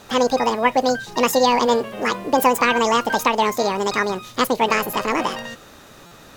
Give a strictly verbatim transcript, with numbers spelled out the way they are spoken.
how many people that have worked with me in my studio and then like been so inspired when they left that they started their own studio and then they call me and ask me for advice and stuff, and I love that.